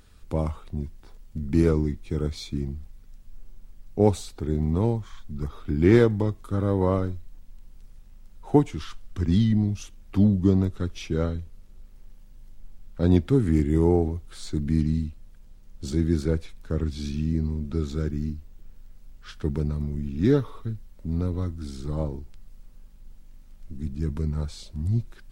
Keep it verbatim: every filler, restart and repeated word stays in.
Пахнет белый керосин. Острый нож да хлеба каравай. Хочешь примус, туго накачай, а не то веревок собери, завязать корзину до зари, чтобы нам уехать на вокзал, где бы нас никто